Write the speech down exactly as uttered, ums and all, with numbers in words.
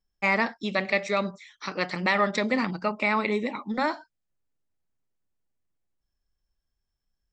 đó, Ivanka Trump, hoặc là thằng Baron Trump, cái thằng mà cao cao hay đi với ổng đó.